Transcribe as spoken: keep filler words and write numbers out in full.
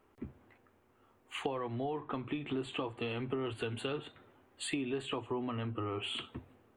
For a more complete list of the emperors themselves, see List of Roman emperors.